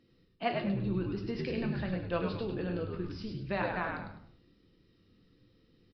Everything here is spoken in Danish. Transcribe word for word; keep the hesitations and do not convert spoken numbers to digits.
alt muligt ud, hvis det skal ind omkring en domstol eller noget politi hver gang,